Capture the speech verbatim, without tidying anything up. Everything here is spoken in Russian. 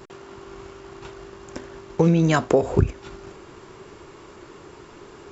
у меня похуй